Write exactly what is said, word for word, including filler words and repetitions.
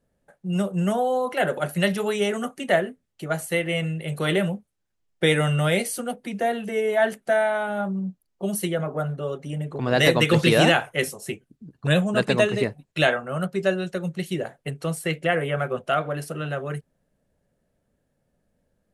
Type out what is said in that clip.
No, no, claro, al final yo voy a ir a un hospital que va a ser en, en Coelemu, pero no es un hospital de alta, mm, ¿cómo se llama cuando tiene como como de alta de, de complejidad. complejidad? Eso sí. No es un De alta hospital de, complejidad. claro, no es un hospital de alta complejidad. Entonces, claro, ella me ha contado cuáles son las labores